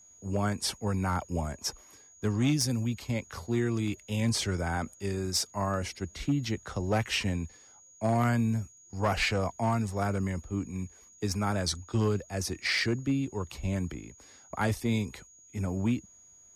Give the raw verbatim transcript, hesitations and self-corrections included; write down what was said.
want or not want? The reason we can't clearly answer that is our strategic collection on Russia, on Vladimir Putin, is not as good as it should be or can be. I think, you know, we